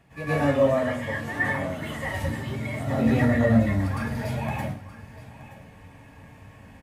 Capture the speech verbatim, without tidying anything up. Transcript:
Ginagawa lang po. Ang ginagawa lang.